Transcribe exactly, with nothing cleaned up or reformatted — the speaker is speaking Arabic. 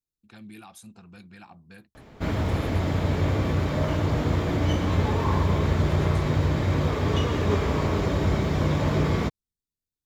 كان بيلعب سنتر باك، بيلعب باك.